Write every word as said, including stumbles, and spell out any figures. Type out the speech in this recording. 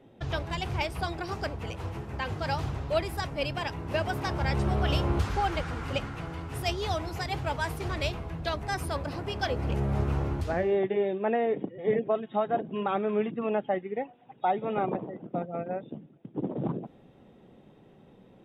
टंका लेखाए संग्रह करथिले तांकर ओडिशा फेरिबार व्यवस्था कराजिबो बोली फोन रे कहथिले सही अनुसार प्रवासी माने टंका संग्रह भी करथिले भाई एडी माने एडी गली छह हज़ार आमे मिली छी ना साइज रे पाइबो ना आमे छह हज़ार